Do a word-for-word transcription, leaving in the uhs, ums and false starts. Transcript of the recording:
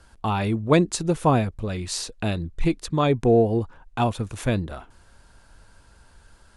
I went to the fireplace and picked my ball out of the fender.